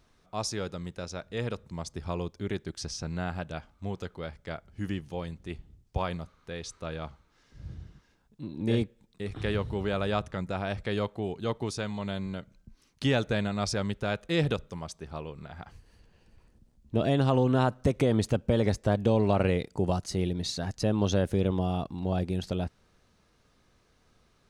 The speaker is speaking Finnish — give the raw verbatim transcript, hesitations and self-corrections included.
asioita, mitä sä ehdottomasti haluat yrityksessä nähdä, muuta kuin ehkä hyvinvointipainotteista ja niin. eh- ehkä joku, vielä jatkan tähän, ehkä joku, joku semmoinen kielteinen asia, mitä et ehdottomasti halua nähdä. No en halua nähdä tekemistä pelkästään dollarikuvat silmissä, että semmoiseen firmaan mua ei kiinnosta lähteä.